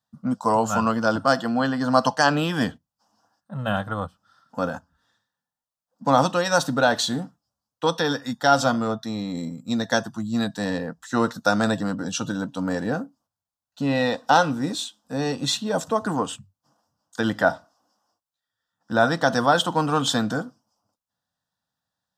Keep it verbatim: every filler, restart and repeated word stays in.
μικρόφωνο ναι. κτλ. Και μου έλεγες μα το κάνει ήδη. Ναι, ακριβώς. Ωραία. Λοιπόν, αυτό το είδα στην πράξη. Τότε εικάζαμε ότι είναι κάτι που γίνεται πιο εκτεταμένα και με περισσότερη λεπτομέρεια. Και αν δεις, ε, ισχύει αυτό ακριβώς. Τελικά. Δηλαδή, κατεβάζεις το Control Center